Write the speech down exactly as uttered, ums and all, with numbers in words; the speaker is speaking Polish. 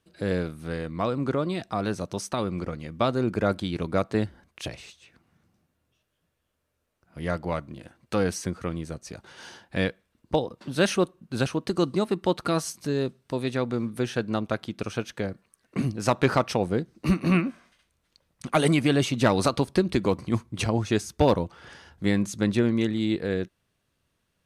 W małym gronie, ale za to stałym gronie. Badyl, Gragi i Rogaty, cześć. Jak ładnie. To jest synchronizacja. Po zeszło, zeszłotygodniowy podcast, powiedziałbym, wyszedł nam taki troszeczkę zapychaczowy, ale niewiele się działo. Za to w tym tygodniu działo się sporo, więc będziemy mieli